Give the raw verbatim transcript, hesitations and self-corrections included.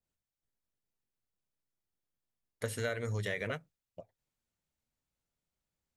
दस हजार में हो जाएगा ना?